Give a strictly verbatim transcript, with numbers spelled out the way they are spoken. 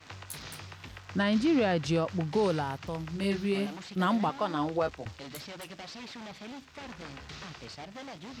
Nigeria ji ọkpụ goolu atọ merie na mgbakọ na mwepụ.